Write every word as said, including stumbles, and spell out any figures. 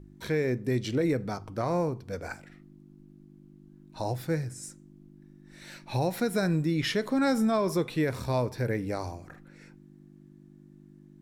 خ دجله بغداد ببر. حافظ حافظ اندیشه کن از نازکی خاطر یار.